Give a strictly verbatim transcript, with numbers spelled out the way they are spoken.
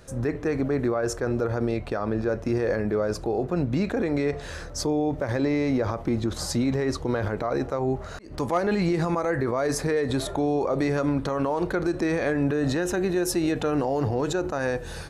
देखते हैं कि भाई डिवाइस के अंदर हमें क्या मिल जाती है एंड डिवाइस को ओपन भी करेंगे। सो पहले यहाँ पे जो सील है इसको मैं हटा देता हूँ। तो फाइनली ये हमारा डिवाइस है जिसको अभी हम टर्न ऑन कर देते हैं एंड जैसा कि जैसे ये टर्न ऑन हो जाता है